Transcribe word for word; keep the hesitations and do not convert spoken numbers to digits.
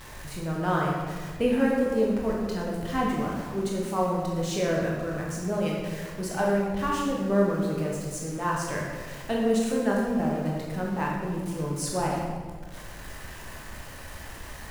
fifteen oh nine, they heard that the important town of Padua, which had fallen to the share of Emperor Maximilian, was uttering passionate murmurs against its new master, and wished for nothing better than to come back beneath the old sway.